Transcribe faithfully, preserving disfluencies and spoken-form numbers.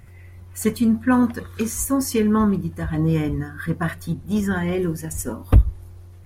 C'est une plante essentiellement méditerranéenne, répartie d'Israël aux Açores.